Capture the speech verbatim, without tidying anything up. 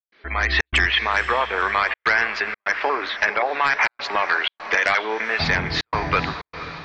my sisters, my brother, my friends and my foes, and all my past lovers, that I will miss them so, but